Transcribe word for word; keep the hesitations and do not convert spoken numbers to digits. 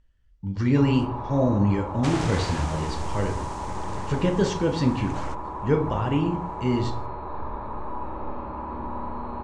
really hone your own personality as part of it. Forget the scripts and cues. Your body is